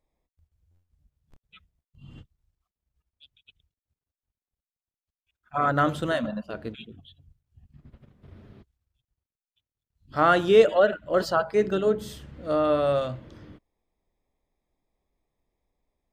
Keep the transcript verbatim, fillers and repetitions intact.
हाँ, नाम सुना है मैंने साकेत गलोच। हाँ, ये और और साकेत गलोच। अ,